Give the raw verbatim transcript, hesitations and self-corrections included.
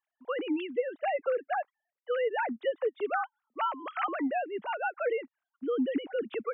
वहिनी व्यवसाय करतात. तो राज्य सचिवा वा महामंडळ विभागाकडील नोंदणी खर्च पण